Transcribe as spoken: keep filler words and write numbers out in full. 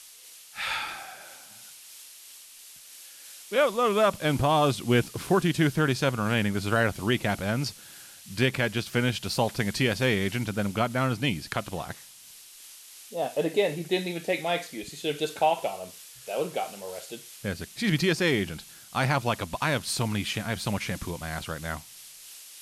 We have loaded up and paused with forty-two thirty-seven remaining. This is right after the recap ends. Dick had just finished assaulting a T S A agent and then got down on his knees. Cut to black. Yeah, and again, he didn't even take my excuse. He should have just coughed on him. That would have gotten him arrested. Yeah, it's like, excuse me, T S A agent. I have like a, I have so many, sh- I have so much shampoo up my ass right now.